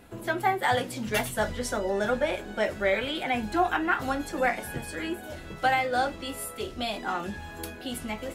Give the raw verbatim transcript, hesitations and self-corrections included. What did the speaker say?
Sometimes I like to dress up just a little bit, but rarely, and I don't I'm not one to wear accessories, but I love these statement um piece necklaces.